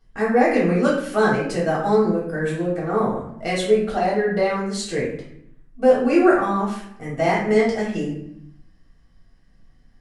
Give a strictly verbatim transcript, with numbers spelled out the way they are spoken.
I reckon we looked funny to the onlookers looking on as we clattered down the street. But we were off, and that meant a heap.